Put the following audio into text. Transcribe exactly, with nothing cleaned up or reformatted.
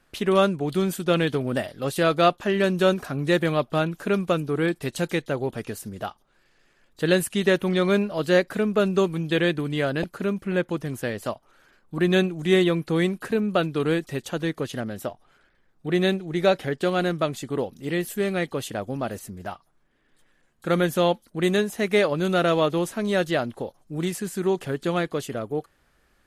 필요한 모든 수단을 동원해 러시아가 팔 년 전 강제 병합한 크림반도를 되찾겠다고 밝혔습니다. 젤렌스키 대통령은 어제 크림반도 문제를 논의하는 크림플레포트 행사에서 우리는 우리의 영토인 크림반도를 되찾을 것이라면서 우리는 우리가 결정하는 방식으로 이를 수행할 것이라고 말했습니다. 그러면서 우리는 세계 어느 나라와도 상의하지 않고 우리 스스로 결정할 것이라고